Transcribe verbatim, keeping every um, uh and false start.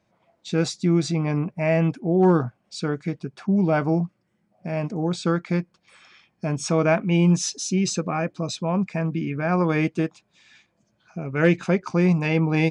just using an and or circuit, a two-level and or circuit. And so that means c sub I plus one can be evaluated uh, very quickly, namely